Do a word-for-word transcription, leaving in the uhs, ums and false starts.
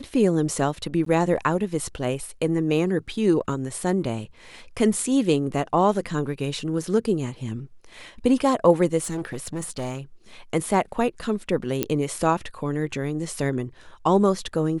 feel himself to be rather out of his place in the manor pew on the Sunday, conceiving that all the congregation was looking at him. But he got over this on Christmas Day, and sat quite comfortably in his soft corner during the sermon, almost going